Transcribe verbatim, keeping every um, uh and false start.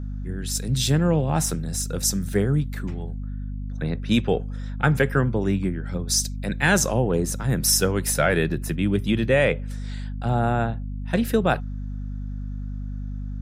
and general awesomeness of some very cool plant people. I'm Vikram Baliga, your host, and as always, I am so excited to be with you today. Uh, how do you feel about